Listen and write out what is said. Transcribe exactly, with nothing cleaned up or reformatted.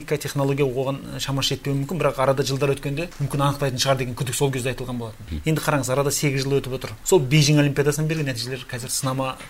технология оған шамасы жетпеуі мүмкін, бірақ арада жылдар өткенде мүмкін анықтайтын шығар деген күдік сол кезде айтылған болатын. Енді қараңыз, арада сегіз жыл өтіп отыр. Сол Бейжің олимпиадасынан берген нәтижелер қазір сынама